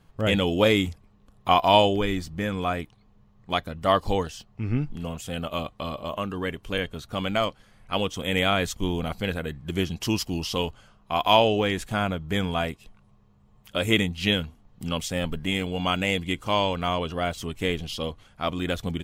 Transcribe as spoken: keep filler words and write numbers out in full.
right. in a way, I always been like like a dark horse. Mm-hmm. You know what I'm saying? A, a, a underrated player, because coming out, I went to an N A I A school and I finished at a Division two school, so I always kind of been like a hidden gem. You know what I'm saying? But then when my name get called, and I always rise to occasion. So I believe that's going to be